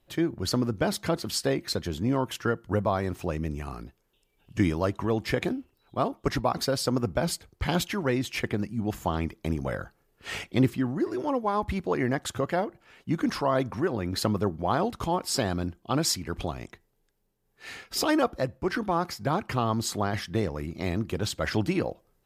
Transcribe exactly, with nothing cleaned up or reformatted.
too, with some of the best cuts of steak, such as New York strip, ribeye, and filet mignon. Do you like grilled chicken? Well, ButcherBox has some of the best pasture-raised chicken that you will find anywhere. And if you really want to wow people at your next cookout, you can try grilling some of their wild-caught salmon on a cedar plank. Sign up at butcherbox.com slash daily and get a special deal.